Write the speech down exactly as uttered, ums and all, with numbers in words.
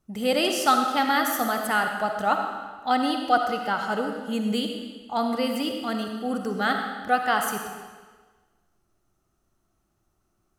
धेरै सङ्ख्यामा समाचारपत्र अनि पत्रिकाहरू हिन्दी, अङ्ग्रेजी अनि उर्दूमा प्रकाशित